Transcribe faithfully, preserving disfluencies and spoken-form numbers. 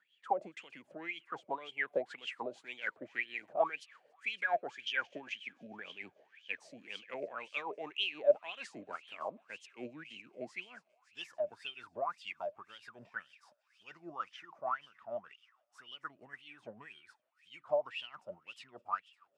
twenty twenty-three. Chris Malone here. Thanks so much for listening. I appreciate any comments, feedback, or suggestions. You can email me at C M O R L O N E at odyssey dot com. That's O U D A C Y. This episode is brought to you by Progressive Insurance. Whether you like true crime or comedy, celebrity interviews or news, you call the shots on what's in your pocket.